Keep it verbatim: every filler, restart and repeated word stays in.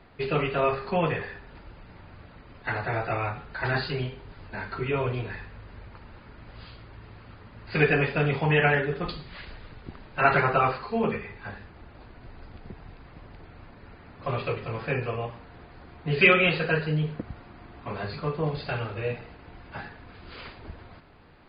人々は不幸です。あなた方は悲しみ、泣くようになる。すべての人に褒められるとき、あなた方は不幸である。この人々の先祖も偽預言者たちに同じことをしたので